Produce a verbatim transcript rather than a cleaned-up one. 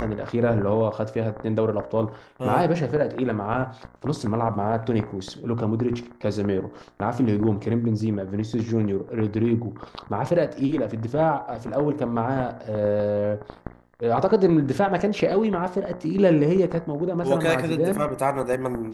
الاخيره اللي هو خد فيها اتنين دوري الابطال. معاه يا اه باشا فرقه تقيله، معاه في نص الملعب معاه توني كروس، لوكا مودريتش، كازاميرو، معاه في الهجوم كريم بنزيما، فينيسيوس جونيور، رودريجو. معاه فرقه تقيله في الدفاع. في الاول كان معاه آه، اعتقد ان الدفاع ما كانش قوي، معاه فرقه تقيله اللي هي كانت موجوده هو مثلا كده مع كده الدفاع زيدان. بتاعنا دايما